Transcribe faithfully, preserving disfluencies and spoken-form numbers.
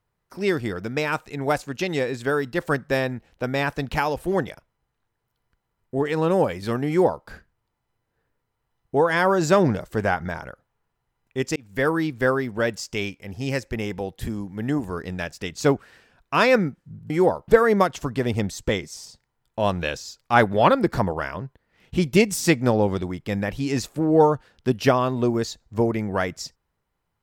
clear here. The math in West Virginia is very different than the math in California or Illinois or New York or Arizona, for that matter. It's a very, very red state, and he has been able to maneuver in that state. So I am New York very much for giving him space on this. I want him to come around. He did signal over the weekend that he is for the John Lewis Voting Rights